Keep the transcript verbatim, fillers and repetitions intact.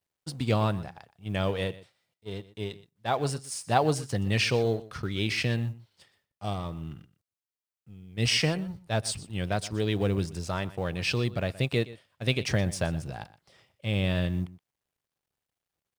was beyond that. You know, it it it that was its that was its initial creation um, mission. That's you know that's really what it was designed for initially. But I think it I think it transcends that. And